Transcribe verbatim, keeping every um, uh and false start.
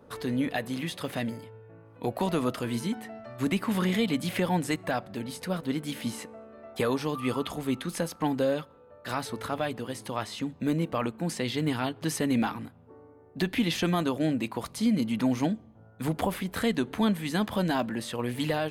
appartenu à d'illustres familles. Au cours de votre visite, vous découvrirez les différentes étapes de l'histoire de l'édifice, qui a aujourd'hui retrouvé toute sa splendeur grâce au travail de restauration mené par le Conseil général de Seine-et-Marne. Depuis les chemins de ronde des Courtines et du donjon, vous profiterez de points de vue imprenables sur le village